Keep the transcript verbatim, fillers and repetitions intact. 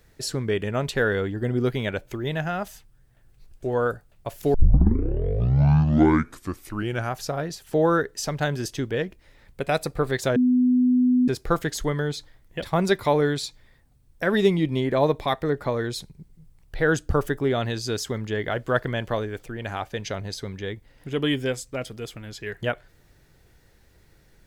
swim bait in Ontario, you're going to be looking at a three and a half or a four. Like the three and a half size. Four sometimes is too big, but that's a perfect size. There's perfect swimmers, yep. Tons of colors, everything you'd need, all the popular colors. Pairs perfectly on his uh, swim jig. I'd recommend probably the three and a half inch on his swim jig. Which I believe this that's what this one is here. Yep.